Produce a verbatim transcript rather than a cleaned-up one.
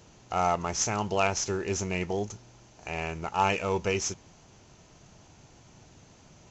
uh, my Sound Blaster is enabled, and the I O basic